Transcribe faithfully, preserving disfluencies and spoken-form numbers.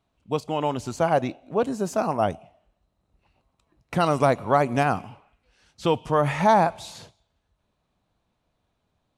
what's going on in society, what does it sound like? Kind of like right now. So perhaps